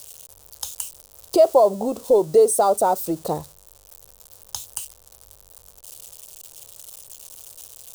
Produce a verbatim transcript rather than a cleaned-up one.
Cape of Good Hope dey South Africa.